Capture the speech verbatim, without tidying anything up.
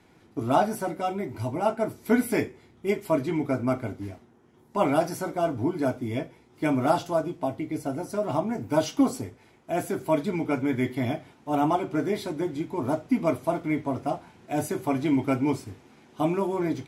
तो राज्य सरकार ने घबराकर फिर से एक फर्जी मुकदमा कर दिया। पर राज्य सरकार भूल जाती है कि हम राष्ट्रवादी पार्टी के सदस्य और हमने दशकों से ऐसे फर्जी मुकदमे देखे हैं और हमारे प्रदेश अध्यक्ष जी को रत्ती भर फर्क नहीं पड़ता ऐसे फर्जी मुकदमों से। हम लोगों ने